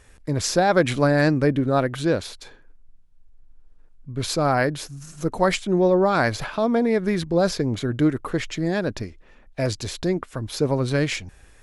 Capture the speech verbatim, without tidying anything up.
In a savage land, they do not exist. Besides, the question will arise, how many of these blessings are due to Christianity, as distinct from civilization?